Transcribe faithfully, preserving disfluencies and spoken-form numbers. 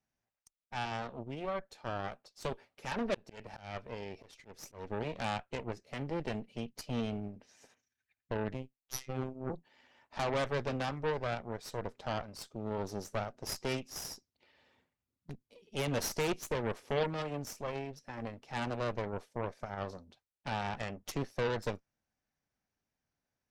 Uh, we are taught, so Canada did have a history of slavery. Uh, it was ended in eighteen thirty-two. However, the number that we're sort of taught in schools is that the states, in the states there were four million slaves, and in Canada there were four thousand. Uh, and two-thirds of